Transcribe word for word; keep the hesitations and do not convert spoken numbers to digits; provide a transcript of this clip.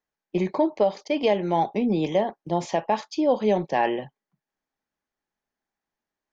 Il comporte également une île dans sa partie orientale.